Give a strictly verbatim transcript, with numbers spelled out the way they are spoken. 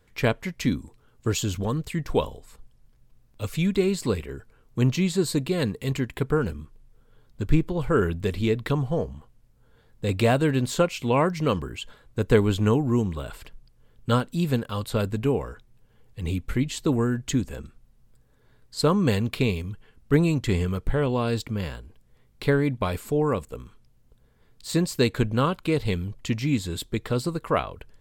chapter two, verses one through twelve. A few days later, when Jesus again entered Capernaum, the people heard that he had come home. They gathered in such large numbers that there was no room left, not even outside the door, and he preached the word to them. Some men came, bringing to him a paralyzed man, carried by four of them. Since they could not get him to Jesus because of the crowd,